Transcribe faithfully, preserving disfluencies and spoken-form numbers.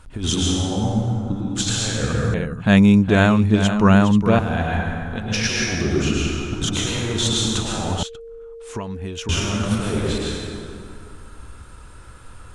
his long, loose hair hanging down his brown back and shoulders as carelessly tossed from his round face.